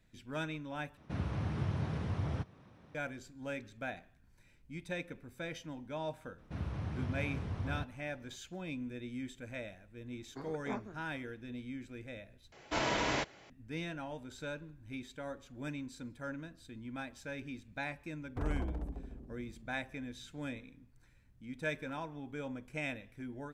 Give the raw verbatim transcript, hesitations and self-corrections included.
He's running like got his legs back. You take a professional golfer who may not have the swing that he used to have, and he's scoring higher than he usually has. Then all of a sudden he starts winning some tournaments, and you might say he's back in the groove or he's back in his swing. You take an automobile mechanic who works